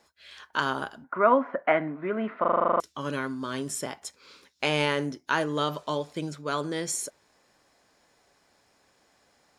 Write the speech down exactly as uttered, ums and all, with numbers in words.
uh, growth and really focus on our mindset. And I love all things wellness.